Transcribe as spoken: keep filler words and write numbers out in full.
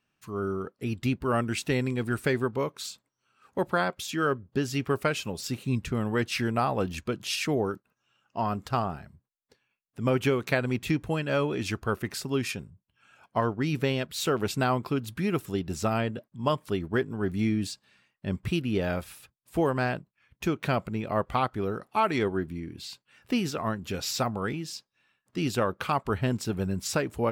for a deeper understanding of your favorite books. Or perhaps you're a busy professional seeking to enrich your knowledge, but short on time. The Mojo Academy two point oh is your perfect solution. Our revamped service now includes beautifully designed monthly written reviews and P D F format to accompany our popular audio reviews. These aren't just summaries. These are comprehensive and insightful